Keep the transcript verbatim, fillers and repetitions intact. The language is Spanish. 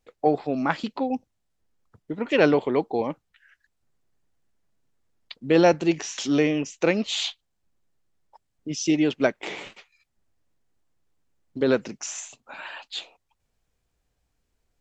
Ojo mágico. Yo creo que era el ojo loco, ¿eh? Bellatrix Lestrange y Sirius Black. Bellatrix.